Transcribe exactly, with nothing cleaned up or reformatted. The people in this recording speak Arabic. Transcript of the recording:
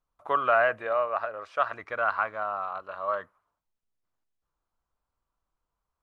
كله عادي، اه رشح لي كده حاجة على هواك.